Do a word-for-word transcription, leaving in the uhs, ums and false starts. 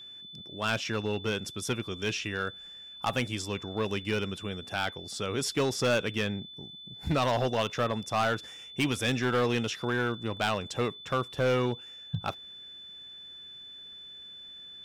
last year a little bit, and specifically this year, I think he's looked really good in between the tackles. So his skill set, again, not a whole lot of tread on the tires. He was injured early in his career, you know, battling to- turf toe. I